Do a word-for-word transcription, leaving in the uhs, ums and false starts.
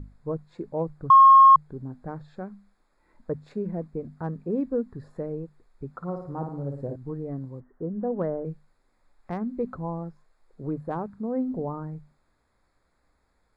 what she ought to to Natasha, but she had been unable to say it because Mademoiselle Bourienne was in the way, and because, without knowing why,